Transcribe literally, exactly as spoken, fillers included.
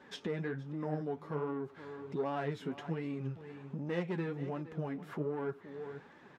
standard normal curve lies between negative one point four